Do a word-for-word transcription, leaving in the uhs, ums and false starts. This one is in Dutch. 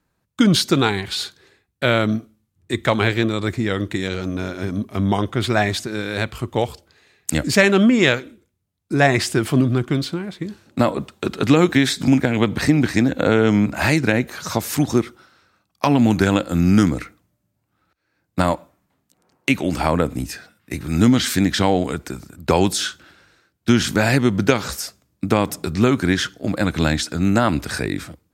kunstenaars. Um, ik kan me herinneren dat ik hier een keer een, een, een mankenslijst uh, heb gekocht. Ja. Zijn er meer lijsten vernoemd naar kunstenaars hier? Nou, het, het, het leuke is, dan moet ik eigenlijk bij het begin beginnen. Um, Heidrijk gaf vroeger alle modellen een nummer. Nou, ik onthoud dat niet. Ik, nummers vind ik zo het, het doods. Dus wij hebben bedacht dat het leuker is om elke lijst een naam te geven.